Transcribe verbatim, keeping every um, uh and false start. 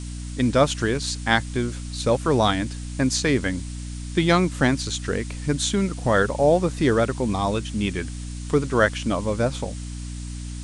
Industrious, active, self-reliant, and saving, the young Francis Drake had soon acquired all the theoretical knowledge needed for the direction of a vessel.